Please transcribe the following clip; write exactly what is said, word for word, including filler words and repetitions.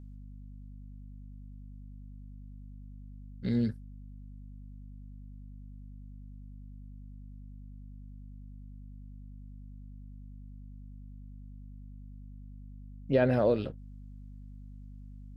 امم. يعني هقول لك